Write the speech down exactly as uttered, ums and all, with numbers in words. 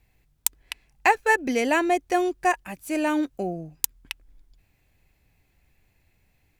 Eƒe bli la mete ŋu ka ati la ŋu o.